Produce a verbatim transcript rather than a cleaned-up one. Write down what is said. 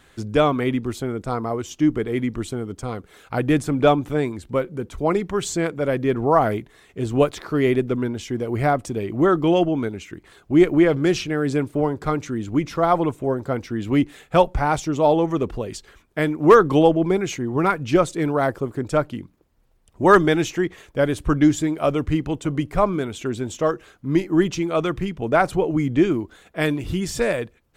was dumb eighty percent of the time. I was stupid eighty percent of the time. I did some dumb things, but the twenty percent that I did right is what's created the ministry that we have today. We're a global ministry. We, we have missionaries in foreign countries. We travel to foreign countries. We help pastors all over the place. And we're a global ministry. We're not just in Radcliffe, Kentucky. We're a ministry that is producing other people to become ministers and start me- reaching other people. That's what we do. And he said,